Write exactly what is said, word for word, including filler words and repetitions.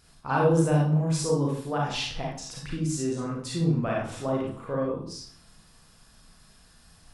I was that morsel of flesh pecked to pieces on a tomb by a flight of crows.